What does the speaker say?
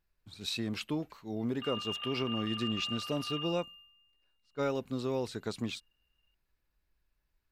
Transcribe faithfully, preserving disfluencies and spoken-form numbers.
семь штук. У американцев тоже, но единичная станция была. Skylab назывался, космический.